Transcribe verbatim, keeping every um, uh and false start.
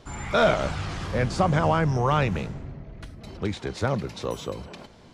Uh, and somehow I'm rhyming. At least it sounded so-so.